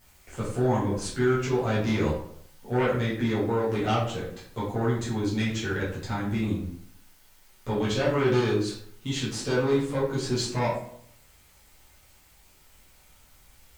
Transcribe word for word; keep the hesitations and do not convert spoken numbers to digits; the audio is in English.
the form of spiritual ideal, or it may be a worldly object, according to his nature at the time being. But whichever it is, he should steadily focus his thought